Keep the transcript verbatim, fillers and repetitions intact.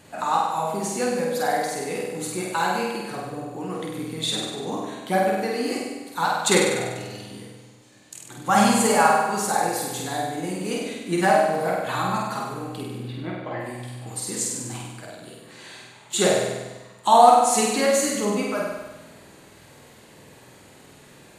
आप official website से उसके आगे की खबरों को, नोटिफिकेशन को क्या करते रहिए, आप चेक करते रहिए। वहीं से आपको सारी सूचनाएं मिलेंगी। इधर उधर भ्रामक खबरों के बीच में पढ़ने की कोशिश नहीं करिए। चलिए, और सीटेट से जो भी